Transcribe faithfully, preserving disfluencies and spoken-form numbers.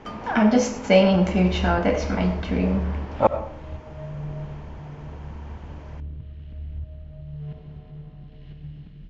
I'm just saying in future, that's my dream. Oh.